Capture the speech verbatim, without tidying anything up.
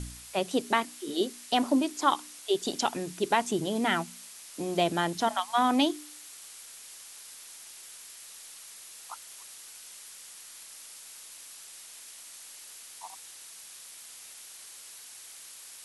Cái thịt ba chỉ ấy, em không biết chọn thì chị chọn thịt ba chỉ như thế nào, ừm, để mà cho nó ngon ấy?